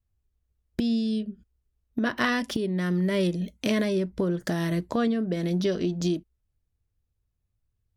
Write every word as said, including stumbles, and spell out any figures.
Pii ma a ki i nam Nail en aye pol kare konyo bene jo Egypt.